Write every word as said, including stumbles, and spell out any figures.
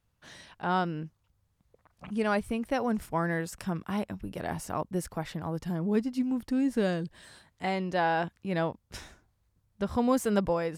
Um, you know, I think that when foreigners come, I we get asked all, this question all the time. Why did you move to Israel? And, uh, you know, the hummus and the boys,